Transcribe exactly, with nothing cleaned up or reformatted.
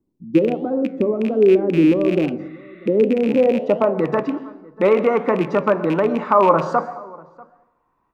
Jayaɓal tawangal laabi nogas ɓeyde hen capanɗe tati ɓeyde kadi capanɗe nayi hawra sappo